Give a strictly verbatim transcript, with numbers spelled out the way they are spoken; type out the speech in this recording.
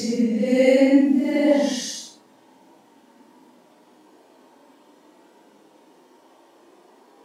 Sientes